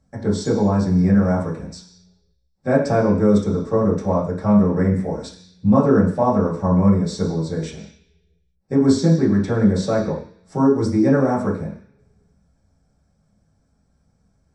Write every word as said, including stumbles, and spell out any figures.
act of civilizing the inner Africans. That title goes to the Proto-Twa of the Congo rainforest, mother and father of harmonious civilization. It was simply returning a cycle, for it was the inner African,